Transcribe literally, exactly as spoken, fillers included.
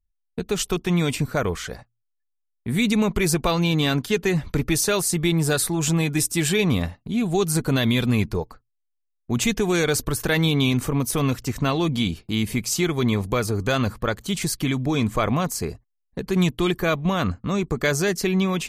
Это что-то не очень хорошее. Видимо, при заполнении анкеты приписал себе незаслуженные достижения, и вот закономерный итог. Учитывая распространение информационных технологий и фиксирование в базах данных практически любой информации, это не только обман, но и показатель не очень